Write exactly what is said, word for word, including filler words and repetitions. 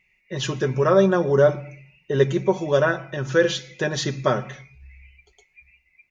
En su temporada inaugural, el equipo jugará en First Tennessee Park.